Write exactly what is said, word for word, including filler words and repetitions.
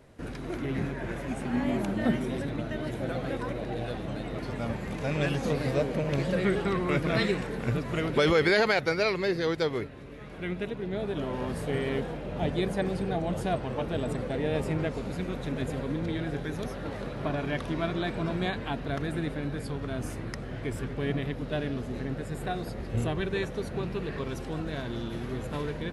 Voy, voy, déjame atender a los medios y ahorita voy. Preguntarle primero de los... Eh, ayer se anunció una bolsa por parte de la Secretaría de Hacienda, cuatrocientos ochenta y cinco mil millones de pesos, para reactivar la economía a través de diferentes obras que se pueden ejecutar en los diferentes estados. Saber de estos cuántos le corresponde al estado de Querétaro.